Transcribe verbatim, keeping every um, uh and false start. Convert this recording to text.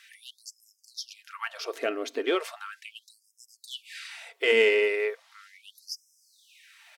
traballo social no exterior, fundamentalmente. Eh,